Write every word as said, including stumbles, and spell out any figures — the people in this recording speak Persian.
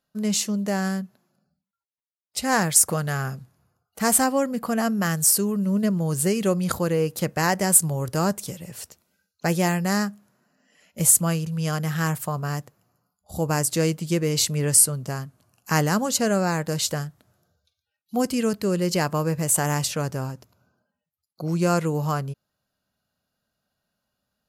نشوندن. چه عرض کنم؟ تصور میکنم منصور نون موزه‌ای رو میخوره که بعد از مرداد گرفت. وگرنه اسماعیل میان حرف آمد. خب از جای دیگه بهش میرسوندن. علمو چرا برداشتن؟ مدیرالدوله جواب پسرش را داد. گویا روحانی